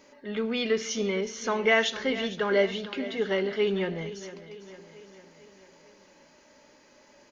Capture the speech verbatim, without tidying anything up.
Louis Le Ciné s'engage très vite dans la vie culturelle réunionnaise.